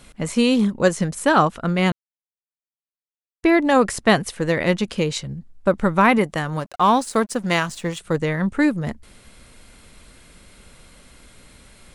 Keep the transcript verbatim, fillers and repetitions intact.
as he was himself a man, spared no expense for their education, but provided them with all sorts of masters for their improvement.